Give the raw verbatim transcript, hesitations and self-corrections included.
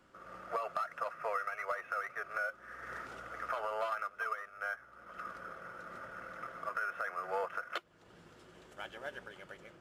well backed off for him anyway, so he can, uh, he can follow the line I'm doing. Uh, I'll do the same with the water. Roger, roger, bring it, bring it.